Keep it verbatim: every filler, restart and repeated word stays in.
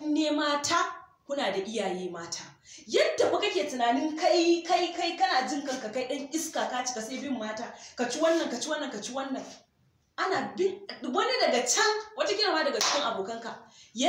ne mata kuna da iyaye mata. Yadda ba kake tunanin kai kai kai kana jin kanka kai dan iska ka cika sai bin mata ka ci wannan ka ci wannan ka ci wannan ana bin wani daga can wata kila ma daga cikin abokanka